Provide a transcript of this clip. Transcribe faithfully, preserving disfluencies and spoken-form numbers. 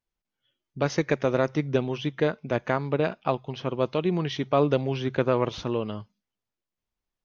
Va ser catedràtic de música de cambra al Conservatori Municipal de Música de Barcelona.